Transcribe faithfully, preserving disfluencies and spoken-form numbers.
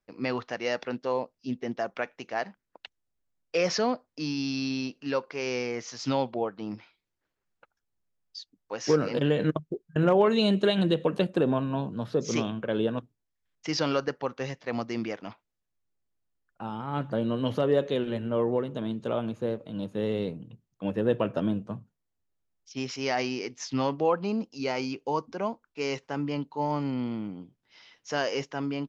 Me gustaría de pronto intentar practicar eso y lo que es snowboarding. Pues Bueno, en- el, el snowboarding entra en el deporte extremo, no, no sé, pero no, sí, en realidad no. sí son los deportes extremos de invierno. Ah, está bien, no, no sabía que el snowboarding también entraba en ese, en ese, como ese departamento. Sí, sí, hay snowboarding y hay otro que es también con, o sea, es también